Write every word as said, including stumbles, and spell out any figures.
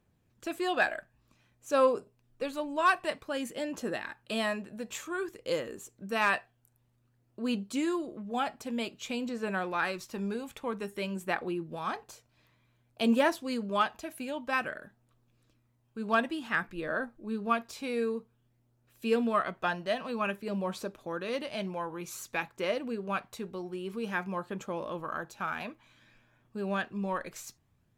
to feel better. So there's a lot that plays into that. And the truth is that we do want to make changes in our lives to move toward the things that we want. And yes, we want to feel better. We want to be happier. We want to feel more abundant. We want to feel more supported and more respected. We want to believe we have more control over our time. We want more experience.